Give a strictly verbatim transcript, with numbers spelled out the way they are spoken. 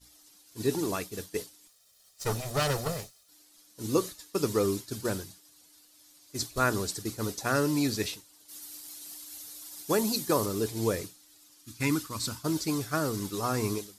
and didn't like it a bit. So he ran away and looked for the road to Bremen. His plan was to become a town musician. When he'd gone a little way, he came across a hunting hound lying in the